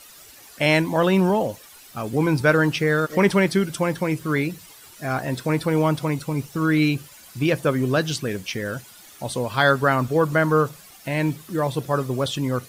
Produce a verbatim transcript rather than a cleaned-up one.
And Marlene Roll, uh, Women's Veteran Chair, twenty twenty-two to twenty twenty-three, uh, and twenty twenty-one, twenty twenty-three V F W Legislative Chair, also a Higher Ground board member, and you're also part of the Western New York